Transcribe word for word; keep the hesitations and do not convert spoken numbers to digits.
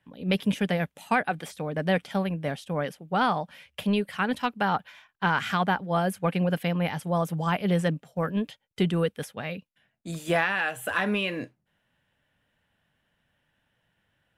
making sure they are part of the story, that they're telling their story as well. Can you kind of talk about uh, how that was working with a family, as well as why it is important to do it this way? Yes. I mean,